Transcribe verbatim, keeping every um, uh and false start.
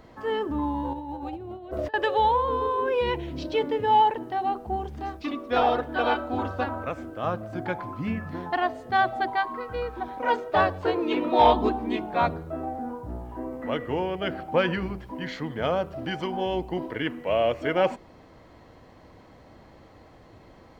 Целуются двое с четвертого курса. Четвертого курса. Расстаться, как видно. Расстаться, как видно. Расстаться не могут никак. В вагонах поют и шумят без умолку припасы на...